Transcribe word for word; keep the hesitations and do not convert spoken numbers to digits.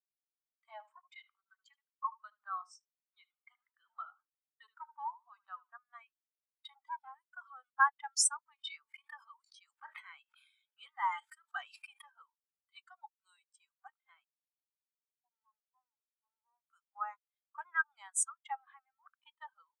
Theo phúc trình của tổ chức Open Doors, những cánh cửa mở, được công bố hồi đầu năm nay, trên thế giới có hơn ba trăm sáu mươi triệu khí tơ hữu chịu bách hại, nghĩa là cứ bảy khí tơ hữu thì có một người chịu bách hại. Vừa qua, có năm nghìn sáu trăm hai mươi mốt khí tơ hữu